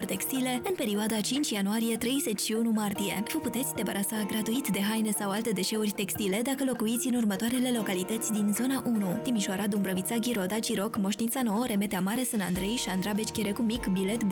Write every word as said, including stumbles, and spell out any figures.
textile în perioada cinci ianuarie - treizeci și unu martie. Vă puteți debarasa gratuit de haine sau alte deșeuri textile dacă locuiți în următoarele localități din zona unu: Timișoara, Dumbrăvița, Ghiroda, Ciroc, Moșnița Nouă, Remetea Mare, Sân Andrei, Șandra, Beci, Cherecu Mic, Bilet,